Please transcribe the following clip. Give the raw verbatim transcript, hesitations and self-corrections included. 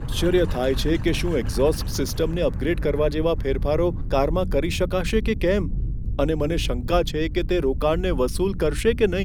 આશ્ચર્ય થાય છે કે શું એક્ઝોસ્ટ સિસ્ટમને અપગ્રેડ કરવા જેવા ફેરફારો કારમાં કરી શકાશે કે કેમ અને મને શંકા છે કે તે રોકાણને વસૂલ કરશે કે નહીં.